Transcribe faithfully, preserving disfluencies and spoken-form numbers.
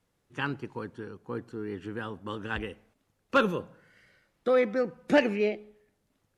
Канти, който, който е живял в България. Първо, той е бил първият